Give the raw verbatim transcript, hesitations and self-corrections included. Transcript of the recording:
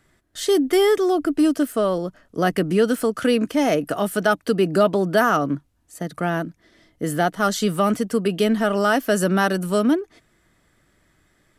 She did look beautiful, like a beautiful cream cake offered up to be gobbled down, said Gran. Is that how she wanted to begin her life as a married woman?